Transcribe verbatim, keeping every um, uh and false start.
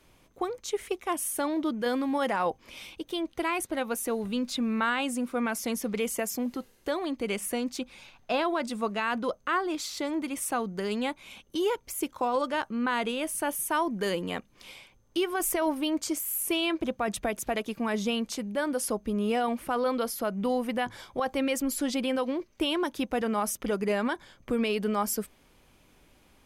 quantificação do dano moral. E quem traz para você, ouvinte, mais informações sobre esse assunto tão interessante é o advogado Alexandre Saldanha e a psicóloga Maressa Saldanha. E você, ouvinte, sempre pode participar aqui com a gente, dando a sua opinião, falando a sua dúvida, ou até mesmo sugerindo algum tema aqui para o nosso programa, por meio do nosso